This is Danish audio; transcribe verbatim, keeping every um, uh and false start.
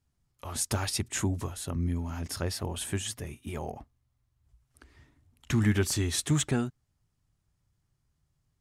og Starship Trooper, som jo har halvtreds års fødselsdag i år. Du lytter til Studsgade.